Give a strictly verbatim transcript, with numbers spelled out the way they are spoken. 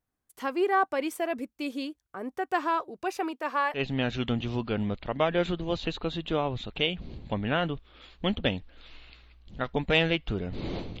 स्थविरा परिसरभित्तिः अन्ततः उपशमितः. Vocês me ajudam divulgando meu trabalho e eu ajudo vocês com os idiomas, ok? Combinado? Muito bem. Acompanhe a leitura.